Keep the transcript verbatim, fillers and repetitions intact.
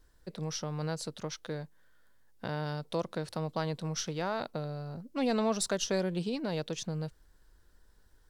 тому що мене це трошки е, торкає в тому плані, тому що я, е, ну, я не можу сказати, що я релігійна, я точно не